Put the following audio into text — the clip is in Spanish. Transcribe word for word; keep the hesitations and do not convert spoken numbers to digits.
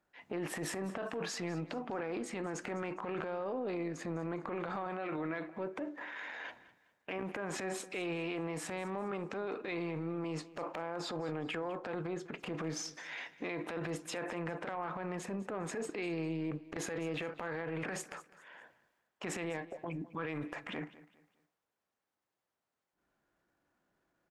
El sesenta por ciento por ahí, si no es que me he colgado, eh, si no me he colgado en alguna cuota. Entonces, eh, en ese momento, eh, mis papás, o bueno, yo tal vez, porque pues eh, tal vez ya tenga trabajo en ese entonces, eh, empezaría yo a pagar el resto, que sería como cuarenta, creo.